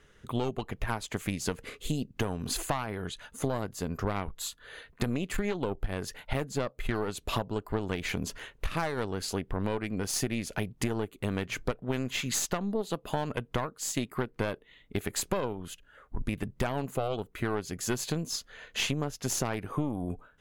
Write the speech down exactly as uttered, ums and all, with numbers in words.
global catastrophes of heat domes, fires, floods, and droughts. Demetria Lopez heads up Pura's public relations, tirelessly promoting the city's idyllic image, but when she stumbles upon a dark secret that, if exposed, would be the downfall of Pura's existence, she must decide who